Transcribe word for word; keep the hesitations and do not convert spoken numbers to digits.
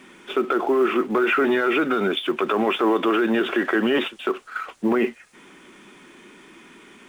С такой уж большой неожиданностью, потому что вот уже несколько месяцев мы